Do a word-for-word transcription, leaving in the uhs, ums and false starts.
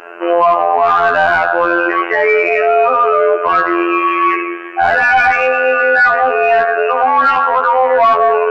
وهو على كل شيء قدير. ألا إنهم يثنون صدورهم